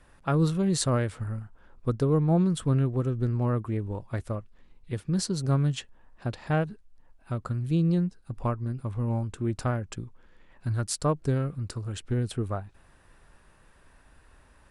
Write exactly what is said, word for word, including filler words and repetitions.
I was very sorry for her, but there were moments when it would have been more agreeable, I thought, if Missus Gummidge had had a convenient apartment of her own to retire to, and had stopped there until her spirits revived.